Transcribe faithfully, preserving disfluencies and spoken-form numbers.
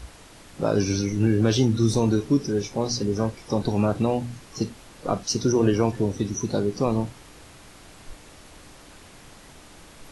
Bah, je- je- j'imagine douze ans de foot, euh, je pense, c'est les gens qui t'entourent maintenant. C'est ah, c'est toujours les gens qui ont fait du foot avec toi, non?